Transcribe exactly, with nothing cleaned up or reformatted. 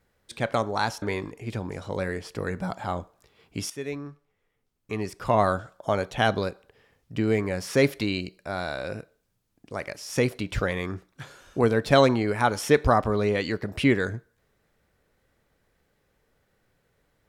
kept on last. I mean, he told me a hilarious story about how he's sitting in his car on a tablet doing a safety, uh, like a safety training where they're telling you how to sit properly at your computer.